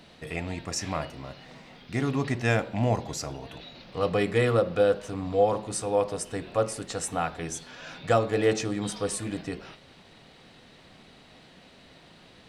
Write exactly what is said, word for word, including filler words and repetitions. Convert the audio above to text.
Einu į pasimatymą. Geriau duokite morkų salotų. Labai gaila, bet morkų salotos taip pat su česnakais. Gal galėčiau jums pasiūlyti